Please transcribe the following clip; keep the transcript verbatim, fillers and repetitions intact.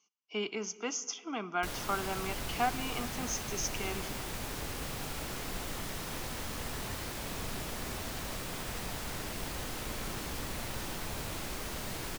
He is best remembered for the Mercalli intensity scale.